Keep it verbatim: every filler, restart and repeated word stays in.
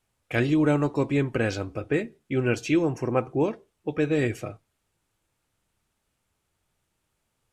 Cal lliurar una còpia impresa en paper i un arxiu en format Word o P D F.